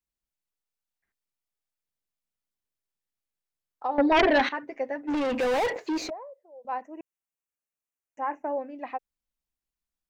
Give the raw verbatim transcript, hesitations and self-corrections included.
اه مرة حد كتب لي جواب فيه شعر وبعتولي، مش عارفة هو مين لحد